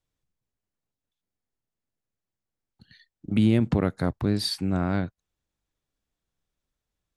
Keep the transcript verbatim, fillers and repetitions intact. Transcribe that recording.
Bien, por acá pues nada,